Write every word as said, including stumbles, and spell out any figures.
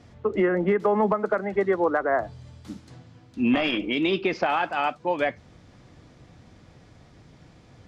तो ये, ये दोनों बंद करने के लिए बोला गया है? नहीं, इन्हीं के साथ आपको